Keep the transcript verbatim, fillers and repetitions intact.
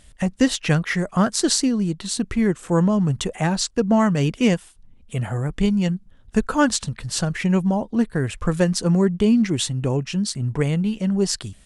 At this juncture, Aunt Cecilia disappeared for a moment to ask the barmaid if, in her opinion, the constant consumption of malt liquors prevents a more dangerous indulgence in brandy and whiskey.